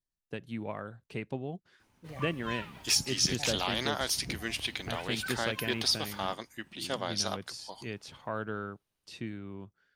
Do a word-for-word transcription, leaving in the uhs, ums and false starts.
that you are capable, yeah. then you're in. Ist diese just, kleiner als die gewünschte Genauigkeit, like wird das Verfahren üblicherweise you know, it's, abgebrochen. It's harder to